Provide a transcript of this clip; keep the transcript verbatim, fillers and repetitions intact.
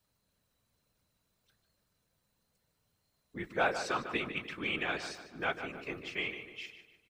We've got something between us nothing can change.